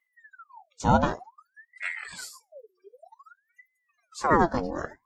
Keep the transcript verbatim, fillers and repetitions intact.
ちょうだい。その中には